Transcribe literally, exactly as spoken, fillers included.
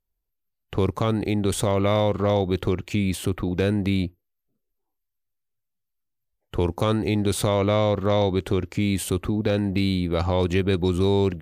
ترکان این دو سالار را به ترکی ستودندی ترکان این دو سالار را به ترکی ستودندی و حاجب بزرگ